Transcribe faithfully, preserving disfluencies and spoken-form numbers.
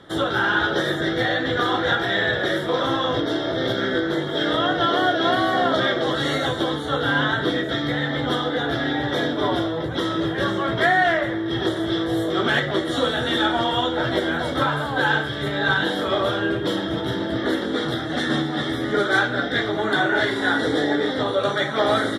Desde que mi novia me dejó, yo no, no me he podido consolar desde que mi novia me dejó. ¿Pero por qué? No me consuela ni la boca, ni las pastas, ni el alcohol. Yo la traté como una reina, le di todo lo mejor.